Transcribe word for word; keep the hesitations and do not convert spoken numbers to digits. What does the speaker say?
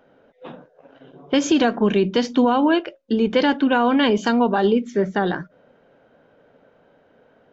Ez irakurri testu hauek literatura ona izango balitz bezala.